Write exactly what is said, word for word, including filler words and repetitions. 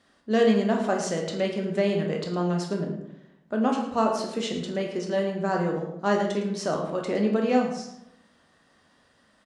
Learning enough, I said, to make him vain of it among us women, but not of part sufficient to make his learning valuable either to himself or to anybody else.